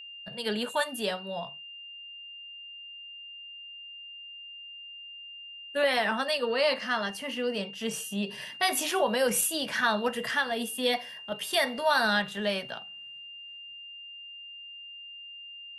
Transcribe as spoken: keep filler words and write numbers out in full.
那个离婚节目。对，然后那个我也看了，确实有点窒息，但其实我没有细看，我只看了一些呃片段啊之类的。